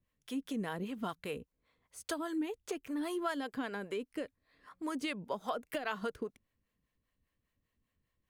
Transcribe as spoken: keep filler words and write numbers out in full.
کے کنارے واقع اسٹال میں چکنائی والا کھانا دیکھ کر مجھے بہت کراہت ہوتی۔